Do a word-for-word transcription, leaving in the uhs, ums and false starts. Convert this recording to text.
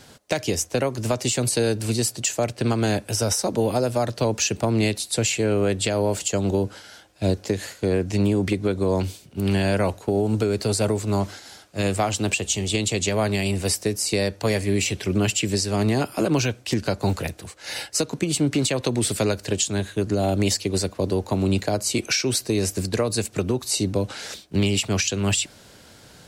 Tak jest, rok dwa tysiące dwudziesty czwarty mamy za sobą, ale warto przypomnieć, co się działo w ciągu tych dni ubiegłego roku. Były to zarówno ważne przedsięwzięcia, działania, inwestycje, pojawiły się trudności, wyzwania, ale może kilka konkretów. Zakupiliśmy pięć autobusów elektrycznych dla Miejskiego Zakładu Komunikacji. Szósty jest w drodze, w produkcji, bo mieliśmy oszczędności